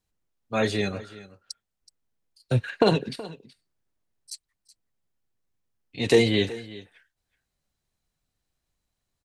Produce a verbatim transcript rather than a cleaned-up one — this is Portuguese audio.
Imagino. Entendi.